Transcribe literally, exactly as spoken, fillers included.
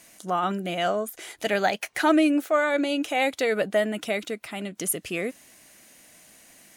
long nails that are like coming for our main character, but then the character kind of disappears.